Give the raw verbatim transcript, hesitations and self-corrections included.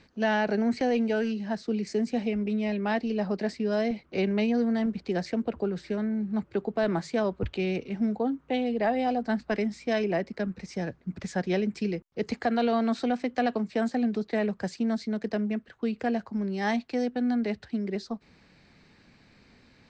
La renuncia de Enjoy a sus licencias en Viña del Mar y las otras ciudades en medio de una investigación por colusión nos preocupa demasiado porque es un golpe grave a la transparencia y la ética empresarial en Chile. Este escándalo no solo afecta a la confianza en la industria de los casinos, sino que también perjudica a las comunidades que dependen de estos ingresos.